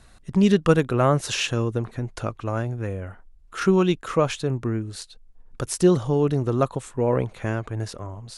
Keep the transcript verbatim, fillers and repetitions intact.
It needed but a glance to show them Kentuck lying there, cruelly crushed and bruised, but still holding the Luck of Roaring Camp in his arms.